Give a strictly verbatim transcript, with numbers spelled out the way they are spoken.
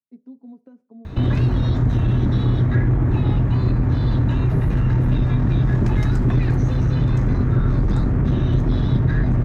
¿Y tú cómo estás? ¿Cómo?